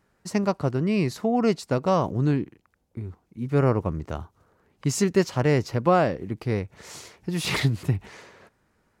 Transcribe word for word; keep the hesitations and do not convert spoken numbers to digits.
생각하더니 소홀해지다가 오늘 이별하러 갑니다. 있을 때 잘해 제발 이렇게 해주시는데